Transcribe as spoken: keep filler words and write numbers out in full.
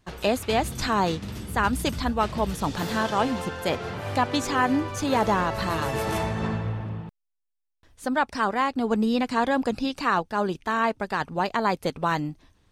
เอส บี เอส ไทยสามสิบธันวาคมสองพันห้าร้อยหกสิบเจ็ดกับดิฉันชยดาภาสำหรับข่าวแรกในวันนี้นะคะเริ่มกันที่ข่าวเกาหลีใต้ประกาศไว้อาลัยเจ็ดวัน